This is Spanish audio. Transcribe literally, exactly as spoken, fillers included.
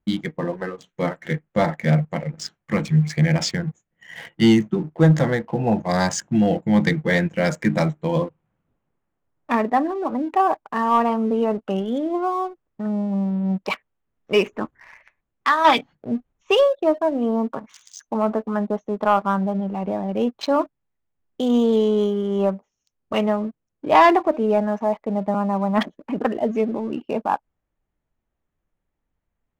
y que por lo menos pueda, cre- pueda quedar para las próximas generaciones. Y tú cuéntame cómo vas, cómo, cómo te encuentras, qué tal todo. A ver, dame un momento. Ahora envío el pedido. Mm, ya, listo. Ah, sí, yo también, pues, como te comenté, estoy trabajando en el área de derecho. Y bueno, ya lo cotidiano, sabes que no tengo una buena relación con mi jefa.